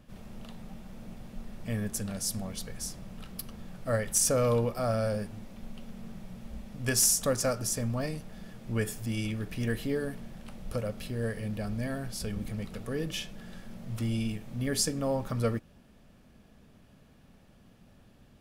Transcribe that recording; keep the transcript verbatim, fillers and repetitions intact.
and it's in a smaller space. Alright, so uh, this starts out the same way with the repeater here, put up here and down there so we can make the bridge. The near signal comes over